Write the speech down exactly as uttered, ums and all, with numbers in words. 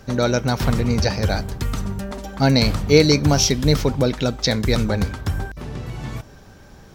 ડોલરના ફંડની જાહેરાત અને એ લીગમાં સિડની ફૂટબોલ ક્લબ ચેમ્પિયન બની.